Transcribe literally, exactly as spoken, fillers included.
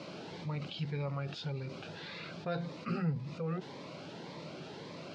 Might keep it, I might sell it. But